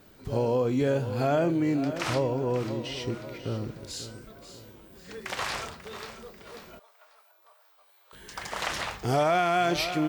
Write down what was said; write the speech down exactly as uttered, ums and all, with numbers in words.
پای همین کار شکست. عشق